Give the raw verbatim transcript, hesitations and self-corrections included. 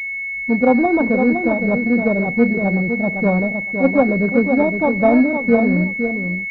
Un problema che rischia di affliggere la pubblica amministrazione è quello dei cosiddetti vendor P M I.